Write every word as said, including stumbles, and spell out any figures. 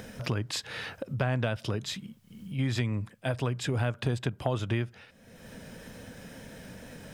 Athletes, banned athletes, using athletes who have tested positive.